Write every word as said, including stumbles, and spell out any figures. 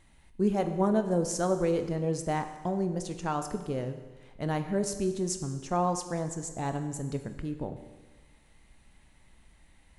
We had one of those celebrated dinners that only Mister Charles could give, and I heard speeches from Charles Francis Adams and different people.